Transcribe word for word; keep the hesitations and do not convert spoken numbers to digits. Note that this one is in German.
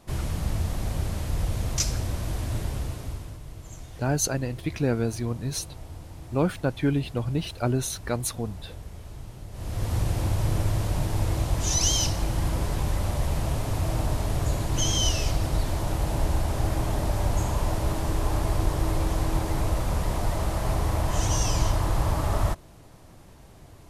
Da es eine Entwicklerversion ist, läuft natürlich noch nicht alles ganz rund.